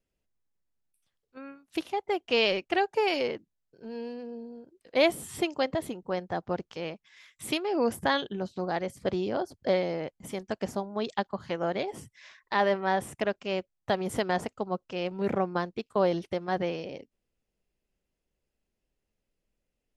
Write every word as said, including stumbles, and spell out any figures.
Mm, Fíjate que creo que mm, es cincuenta-cincuenta porque sí me gustan los lugares fríos, eh, siento que son muy acogedores. Además, creo que también se me hace como que muy romántico el tema de